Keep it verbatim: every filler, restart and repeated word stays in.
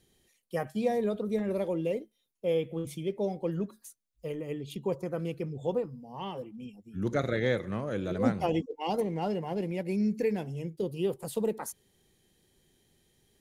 Que aquí el otro día en el Dragon Lane eh, coincide con, con Lucas, el, el chico este también que es muy joven. Madre mía, tío. Lucas Reguer, ¿no? El alemán. Madre, madre, madre mía, qué entrenamiento, tío. Está sobrepasado.